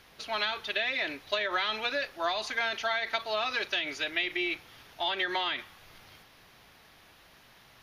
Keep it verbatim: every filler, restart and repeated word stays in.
this one out today and play around with it. We're also going to try a couple of other things that may be on your mind.